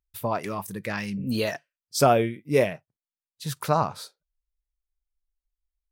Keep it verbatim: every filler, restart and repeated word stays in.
fight you after the game. Yeah. So, yeah, just class.